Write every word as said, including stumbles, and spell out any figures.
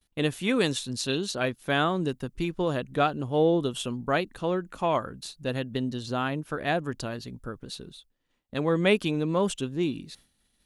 In a few instances, I found that the people had gotten hold of some bright-colored cards that had been designed for advertising purposes, and were making the most of these.